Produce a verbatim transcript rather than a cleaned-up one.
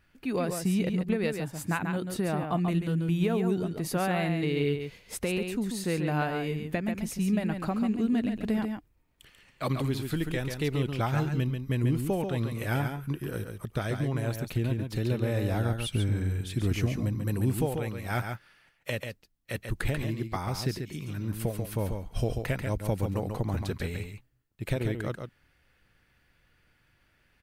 giver at sige, at nu bliver vi altså snart nødt til at, at melde noget mere ud, om det så er en øh, status, eller øh, hvad man kan sige, men at komme med en udmelding på det her. Om du vil selvfølgelig gerne skabe noget klarhed, men, men, men udfordringen er, og der er ikke nogen af os, der kender detaljer, hvad er Jakobs øh, situation, men, men udfordringen er, at, at du kan ikke bare sætte en eller anden form for hård kant op for, hvornår kommer han tilbage. Det kan du ikke. Og,